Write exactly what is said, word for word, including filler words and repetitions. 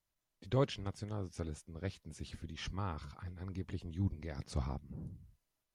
Die deutschen Nationalsozialisten rächten sich für die Schmach, einen angeblichen Juden geehrt zu haben.